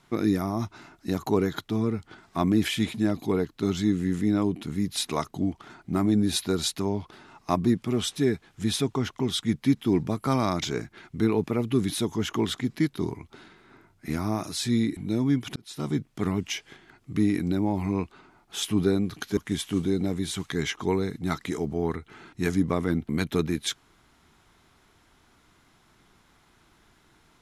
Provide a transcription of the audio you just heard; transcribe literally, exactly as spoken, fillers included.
Já jako rektor a my všichni jako rektoři vyvinout víc tlaku na ministerstvo, aby prostě vysokoškolský titul bakaláře byl opravdu vysokoškolský titul. Já si neumím představit, proč by nemohl student, který studuje na vysoké škole, nějaký obor, je vybaven metodicky.